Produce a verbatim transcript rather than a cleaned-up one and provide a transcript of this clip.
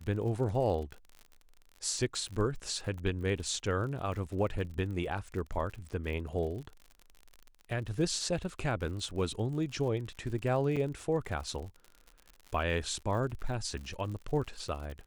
been overhauled. Six berths had been made astern out of what had been the after part of the main hold, and this set of cabins was only joined to the galley and forecastle by a sparred passage on the port side.